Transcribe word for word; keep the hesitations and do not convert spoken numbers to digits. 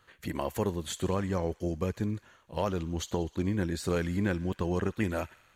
فيما فرضت استراليا عقوبات على المستوطنين الإسرائيليين المتورطين